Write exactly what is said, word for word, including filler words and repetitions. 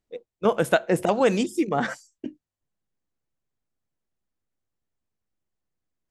No, está, está buenísima.